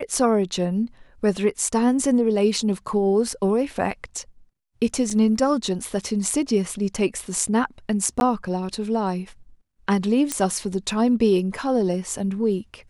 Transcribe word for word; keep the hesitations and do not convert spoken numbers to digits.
its origin, whether it stands in the relation of cause or effect. It is an indulgence that insidiously takes the snap and sparkle out of life, and leaves us for the time being colourless and weak.